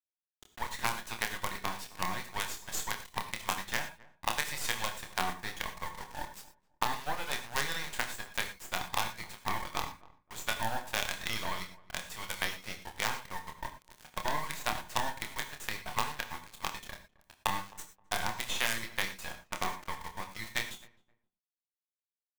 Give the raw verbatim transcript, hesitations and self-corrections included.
which kind of took everybody by surprise, was a Swift Property Manager. And this is similar to Darnbridge or CocoaPods. And one of the really interesting things that I picked up out of that was that Orta and Eloy, uh, two of the main people behind CocoaPods, have already started talking with the team behind the Package Manager. And uh, I've been sharing data about CocoaPod usage.